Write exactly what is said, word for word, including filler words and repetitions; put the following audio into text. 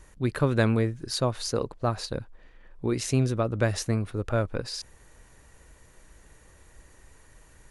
We cover them with soft silk plaster, which seems about the best thing for the purpose.